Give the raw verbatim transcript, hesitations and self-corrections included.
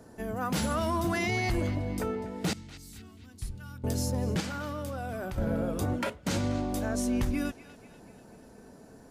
Where I'm going, so much darkness in the world. I see you.